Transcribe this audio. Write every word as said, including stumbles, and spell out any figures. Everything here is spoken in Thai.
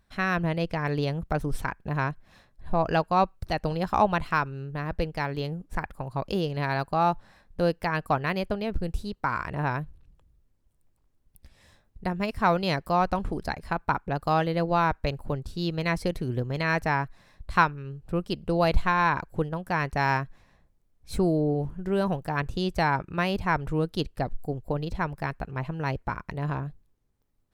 ห้ามนะในการเลี้ยงปศุสัตว์นะคะแล้วก็แต่ตรงนี้เขาเอามาทำนะคะเป็นการเลี้ยงสัตว์ของเขาเองนะคะแล้วก็โดยการก่อนหน้านี้ตรงนี้เป็นพื้นที่ป่านะคะทำให้เขาเนี่ยก็ต้องถูกจ่ายค่าปรับแล้วก็เรียกได้ว่าเป็นคนที่ไม่น่าเชื่อถือหรือไม่น่าจะทำธุรกิจด้วยถ้าคุณต้องการจะชูเรื่องของการที่จะไม่ทำธุรกิจกับกลุ่มคนที่ทำการตัดไม้ทำลายป่านะคะ